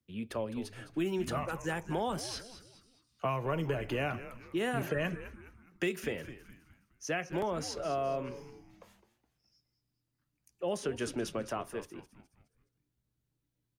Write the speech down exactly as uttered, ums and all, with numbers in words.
Utah use. We didn't even talk no. about Zach Moss. Oh, running back, yeah. Yeah. You fan? Big fan. Zach Moss um, also just missed my top fifty.